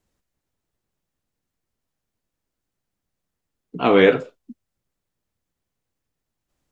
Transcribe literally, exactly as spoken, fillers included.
A ver,